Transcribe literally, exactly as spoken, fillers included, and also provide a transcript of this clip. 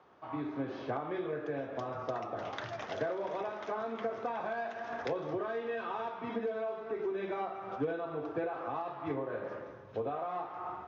भी इसमें शामिल रहते हैं पांच साल तक। अगर वो गलत काम करता है उस बुराई में आप भी जो है उसके गुनेगार जो है ना मुब्तला आप भी हो रहे हैं। खुदारा